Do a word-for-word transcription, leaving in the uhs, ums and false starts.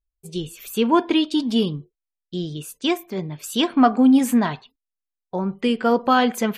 Здесь всего третий день, и, естественно, всех могу не знать. Он тыкал пальцем в